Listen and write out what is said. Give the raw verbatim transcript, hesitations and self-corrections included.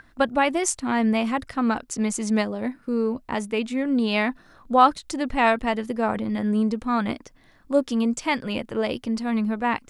But by this time they had come up to Missus Miller, who, as they drew near, walked to the parapet of the garden and leaned upon it, looking intently at the lake and turning her back